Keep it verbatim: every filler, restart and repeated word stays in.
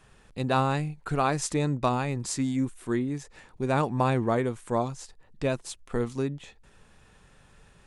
And I, could I stand by and see you freeze, without my right of frost, death's privilege?